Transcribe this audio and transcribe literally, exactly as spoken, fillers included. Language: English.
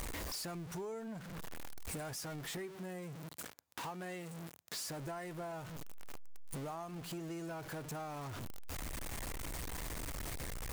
संपूर्ण या संक्षेप में हमें सदैव राम की लीला कथा